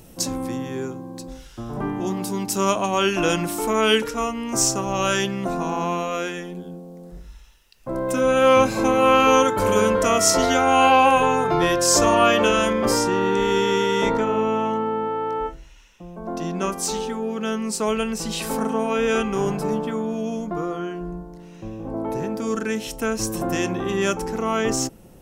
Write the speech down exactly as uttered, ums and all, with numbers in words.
wird und unter allen Völkern sein Heil. Der Herr krönt das Jahr mit seinem Segen. Die Nationen sollen sich freuen und jubeln, denn du richtest den Erdkreis